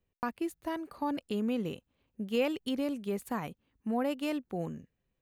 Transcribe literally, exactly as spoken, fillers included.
ᱯᱟᱠᱤᱥᱛᱷᱟᱱ ᱠᱷᱚᱱ ᱮᱢᱹᱮᱞᱹᱮ ᱜᱮᱞ ᱤᱨᱟᱹᱞ ᱜᱮᱥᱟᱭ ᱢᱚᱲᱮᱜᱮᱞ ᱯᱩᱱ᱾